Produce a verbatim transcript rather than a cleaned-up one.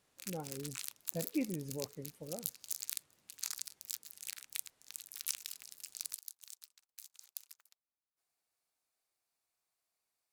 knows that it is working for us.